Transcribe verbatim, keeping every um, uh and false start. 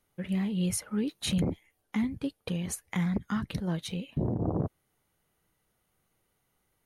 The area is rich in antiquities and archaeology.